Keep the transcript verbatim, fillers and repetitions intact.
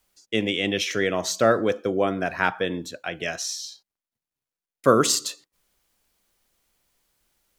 in the industry. And I'll start with the one that happened, I guess, first.